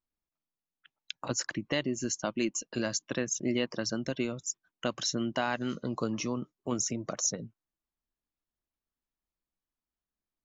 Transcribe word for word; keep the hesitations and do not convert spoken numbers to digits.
Els criteris establits en les tres lletres anteriors representaren en conjunt un cinc per cent.